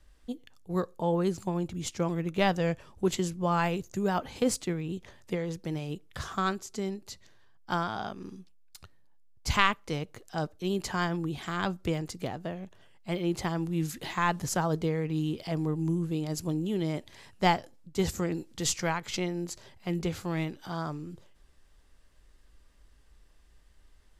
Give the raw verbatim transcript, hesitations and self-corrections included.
we're always going to be stronger together, which is why throughout history, there has been a constant um, tactic of anytime we have band together and anytime we've had the solidarity and we're moving as one unit, that different distractions and different um,